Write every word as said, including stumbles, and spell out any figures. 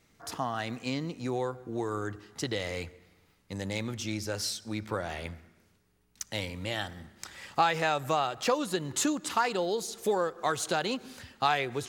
time in your word today. In the name of Jesus, we pray. Amen. I have uh, chosen two titles for our study. I was